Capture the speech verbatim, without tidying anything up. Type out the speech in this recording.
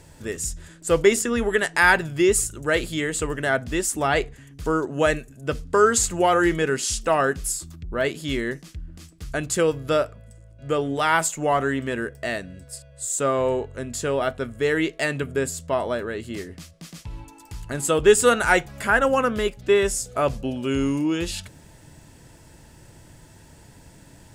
this. So basically we're gonna add this right here. So we're gonna add this light for when the first water emitter starts right here until the the last water emitter ends. So until at the very end of this spotlight right here. And so this one, I kind of want to make this a bluish